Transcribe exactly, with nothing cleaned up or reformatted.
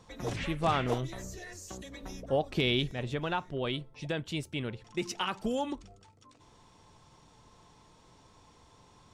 Motiva, nu. Ok, mergem înapoi și dăm cinci spinuri. Deci acum